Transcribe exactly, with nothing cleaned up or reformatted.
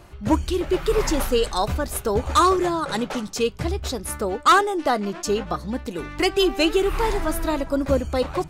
బుక్కిరి పిక్కిరి చేసే ఆఫర్స్ తో, ఔరా అనిపించే కలెక్షన్స్ తో ఆనందాన్నిచ్చే బహుమతులు. ప్రతి వెయ్యి రూపాయల వస్త్రాల కొనుగోలుపై